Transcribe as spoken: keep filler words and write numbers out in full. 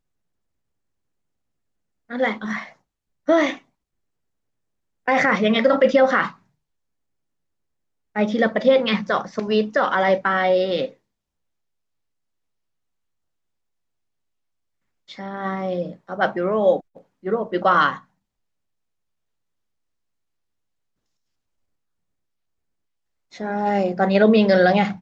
นั่นแหละเอ้ยเฮ้ยไปค่ะยังไงก็ต้องไปเที่ยวค่ะไปทีละประเทศไงเจาะสวิตเจาะอะไรไปใช่เอาแบบยุโรปยุโรปดีกว่าใช่ตอนนี้เรามีเงินแล้วไง